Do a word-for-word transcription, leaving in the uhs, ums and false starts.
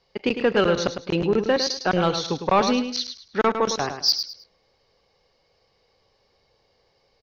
Ètica de les obtingudes en els supòsits proposats.